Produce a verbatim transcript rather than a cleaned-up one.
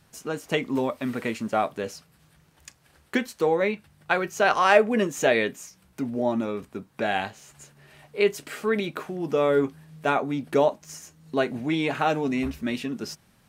let's take lore implications out of this. Good story. I would say, I wouldn't say it's the one of the best. It's pretty cool though that we got, like we had all the information at the